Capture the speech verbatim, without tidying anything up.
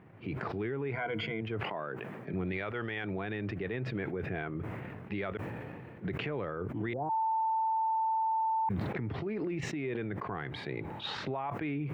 He clearly had a change of heart, and when the other man went in to get intimate with him, the other, the killer, reacted. Completely see it in the crime scene. Sloppy,